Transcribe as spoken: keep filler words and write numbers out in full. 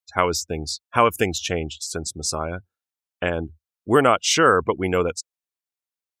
how is things, how have things changed since Messiah? And we're not sure, but we know that